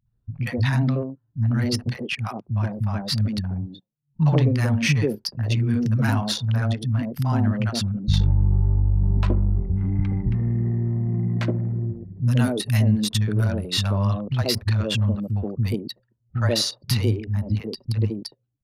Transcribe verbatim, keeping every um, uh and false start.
Eject handle and raise the pitch up by five semitones. Holding down Shift as you move the mouse allows you to make finer adjustments. The note ends too early, so I'll place the cursor on the fourth beat, press T and hit delete.